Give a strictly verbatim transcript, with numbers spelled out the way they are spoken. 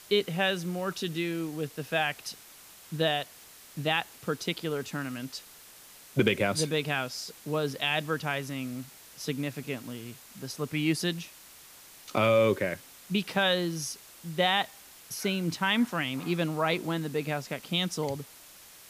it has more to do with the fact that that particular tournament, the Big House, the Big House was advertising significantly the Slippi usage. Oh, okay. Because that same time frame, even right when the Big House got canceled,